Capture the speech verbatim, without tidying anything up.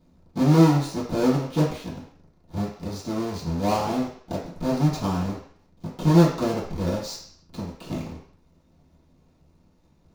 removes the third objection, and is the reason why, at the present time, he cannot grant a place to the king.